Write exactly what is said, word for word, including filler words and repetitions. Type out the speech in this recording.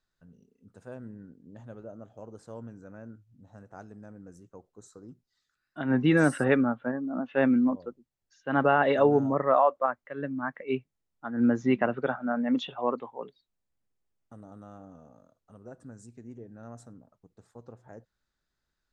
يعني انت فاهم ان احنا بدأنا الحوار ده سوا من زمان، ان احنا نتعلم نعمل مزيكا والقصة دي. انا دي انا بس فاهمها، فاهم، انا فاهم النقطه اه دي. بس انا بقى ايه، اول انا مره اقعد بقى اتكلم معاك ايه عن المزيكا. على فكره احنا ما بنعملش الحوار ده خالص. انا انا انا بدأت مزيكا دي لان انا مثلا كنت في فترة في حياتي